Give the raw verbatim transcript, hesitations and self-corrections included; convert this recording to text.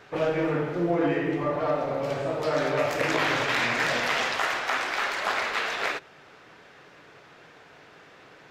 Владимир Поли и Богдан, которые собрали вас.